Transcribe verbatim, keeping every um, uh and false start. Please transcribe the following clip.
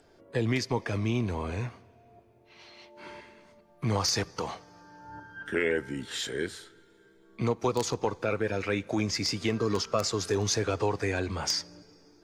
El mismo camino, ¿eh? No acepto. ¿Qué dices? No puedo soportar ver al rey Quincy siguiendo los pasos de un segador de almas.